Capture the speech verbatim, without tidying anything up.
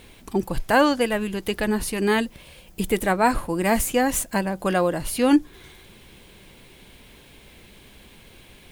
a un costado de la Biblioteca Nacional, este trabajo gracias a la colaboración